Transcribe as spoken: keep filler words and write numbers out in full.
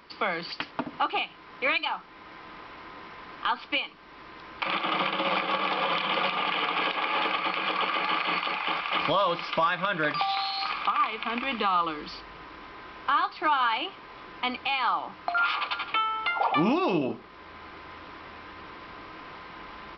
first. Okay, here I go. I'll spin. Close, five hundred. five hundred dollars. I'll try an L. Ooh.